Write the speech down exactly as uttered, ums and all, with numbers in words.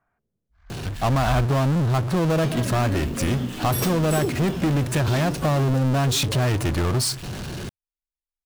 Ama Erdoğan'ın haklı olarak ifade ettiği, haklı olarak hep birlikte hayat pahalılığından şikayet ediyoruz,